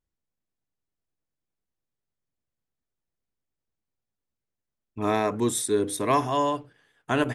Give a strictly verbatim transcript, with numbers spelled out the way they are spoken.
ها بص بصراحة، أنا